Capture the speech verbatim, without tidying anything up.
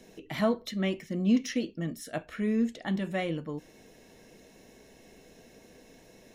helped make the new treatments approved and available.